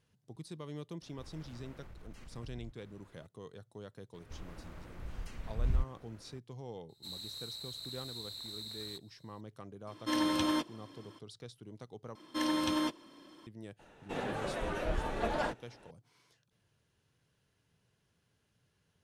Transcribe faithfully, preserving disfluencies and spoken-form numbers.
Pokud se bavíme o tom přijímacím řízení, tak samozřejmě není to jednoduché, jako, jako jakékoliv přijímací řízení. Ale na konci toho magisterského studia nebo ve chvíli, kdy už máme kandidáta na to doktorské studium, tak opravdu v té škole.